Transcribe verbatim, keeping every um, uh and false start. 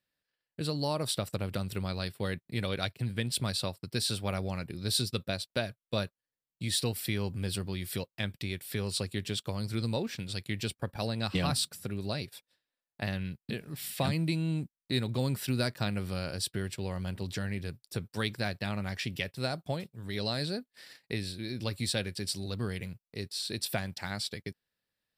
There's a lot of stuff that I've done through my life where, it, you know, it, I convince myself that this is what I want to do. This is the best bet, but you still feel miserable. You feel empty. It feels like you're just going through the motions, like you're just propelling a yeah. husk through life. And finding, yeah. you know, going through that kind of a, a spiritual or a mental journey to to break that down and actually get to that point, realize it, is, like you said, it's it's liberating. It's it's fantastic. It,